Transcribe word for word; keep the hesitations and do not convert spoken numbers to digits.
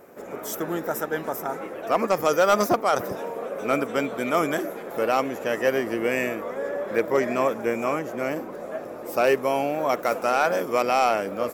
O testemunho está sabendo passar? Estamos a fazer a nossa parte. Não depende de nós, né? Esperamos que aqueles que vêm depois de nós, não é? Saibam acatar, vai lá. Nós